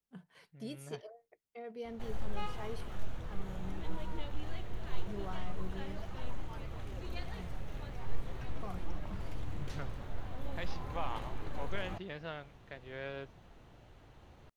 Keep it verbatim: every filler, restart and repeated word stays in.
比起 嗯，Air Airbnb 他们筛选他们的那个 U I，我觉得哎不好说。还行吧。我个人体验上感觉